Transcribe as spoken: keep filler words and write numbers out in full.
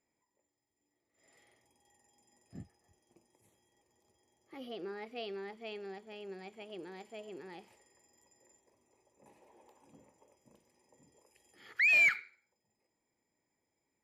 I hate my life, I hate my life, I hate my life, I hate my life, I hate my life, I hate my life.